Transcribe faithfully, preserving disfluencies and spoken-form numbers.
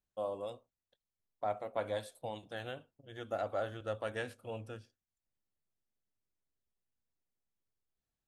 Dólar para pagar as contas, né? Ajudar, ajudar a pagar as contas.